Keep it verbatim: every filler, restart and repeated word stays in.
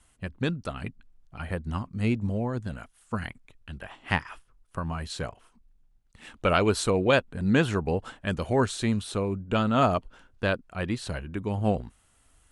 At midnight I had not made more than a franc and a half for myself. But I was so wet and miserable, and the horse seemed so done up, that I decided to go home.